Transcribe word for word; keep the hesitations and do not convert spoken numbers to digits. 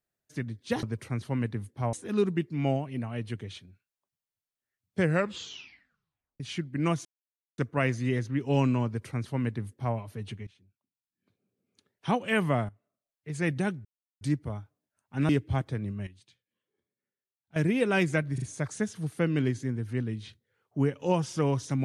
just the transformative power a little bit more in our education. Perhaps it should be no surprise here, as we all know the transformative power of education. However, as I dug deeper, another pattern emerged. I realized that the successful families in the village were also some